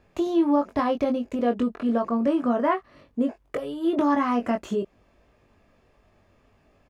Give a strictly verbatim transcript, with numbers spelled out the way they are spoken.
ती युवक टाइटानिकतिर डुब्की लगाउँदै गर्दा निकै डराएका थिए।